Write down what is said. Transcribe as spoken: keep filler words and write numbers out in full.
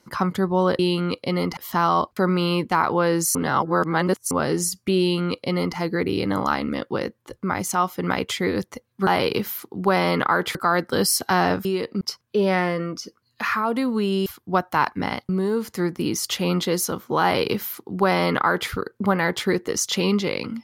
comfortable being in it felt for me that was you know, where my was being in integrity and alignment with myself and my truth life when our regardless of and how do we what that meant move through these changes of life when our tr- when our truth is changing.